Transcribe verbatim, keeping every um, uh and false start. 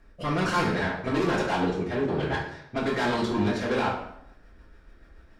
ความมั่งคั่งเนี่ยมันไม่ได้มาจากการลงทุนแค่เรื่องของเงินนะมันเป็นการลงทุนและใช้เวลา